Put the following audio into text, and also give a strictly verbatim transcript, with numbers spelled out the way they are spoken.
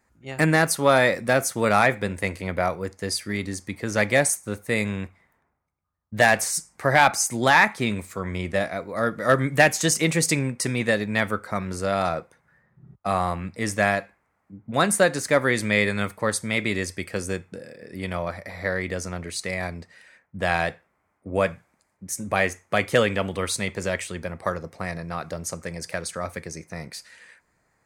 Yeah. And that's why, that's what I've been thinking about with this read, is because I guess the thing that's perhaps lacking for me, that or, or that's just interesting to me that it never comes up, um, is that once that discovery is made, and of course maybe it is because that, you know, Harry doesn't understand that what by by killing Dumbledore, Snape has actually been a part of the plan and not done something as catastrophic as he thinks.